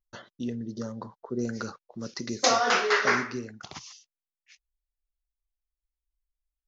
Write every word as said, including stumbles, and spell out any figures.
iyo miryango kurenga ku mategeko ayigenga